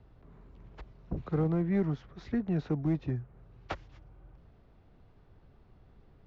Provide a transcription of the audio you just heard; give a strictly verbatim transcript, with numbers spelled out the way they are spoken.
коронавирус последние события.